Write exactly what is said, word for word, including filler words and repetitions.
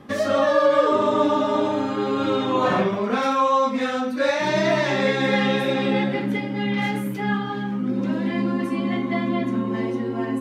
돌아오면 돼.